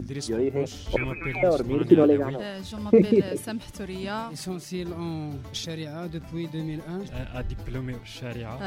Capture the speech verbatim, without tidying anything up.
Je m'appelle dormir si no le gano. Je m'appelle Samh Touria. Essentiel en Sharia depuis deux mille un. Un diplômé au Sharia.